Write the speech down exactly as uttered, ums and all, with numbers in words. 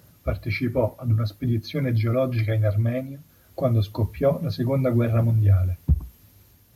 Partecipò ad una spedizione geologica in Armenia quando scoppiò la seconda guerra mondiale.